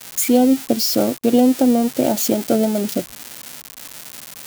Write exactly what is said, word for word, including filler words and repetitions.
García dispersó violentamente a cientos de manifestantes.